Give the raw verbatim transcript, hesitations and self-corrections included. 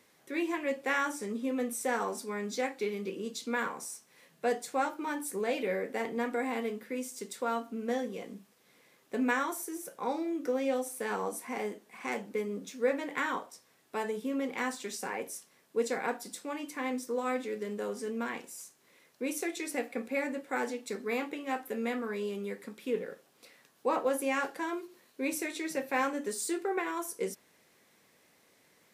three hundred thousand human cells were injected into each mouse, but twelve months later that number had increased to twelve million. The mouse's own glial cells had, had been driven out by the human astrocytes, which are up to twenty times larger than those in mice. Researchers have compared the project to ramping up the memory in your computer. What was the outcome? Researchers have found that the super mouse is